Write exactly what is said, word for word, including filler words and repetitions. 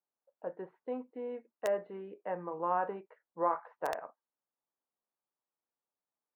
a distinctive, edgy and melodic rock style.